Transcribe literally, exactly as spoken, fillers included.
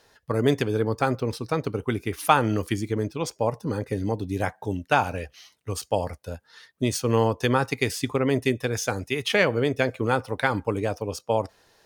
probabilmente vedremo tanto non soltanto per quelli che fanno fisicamente lo sport, ma anche nel modo di raccontare lo sport. Quindi sono tematiche sicuramente interessanti, e c'è ovviamente anche un altro campo legato allo sport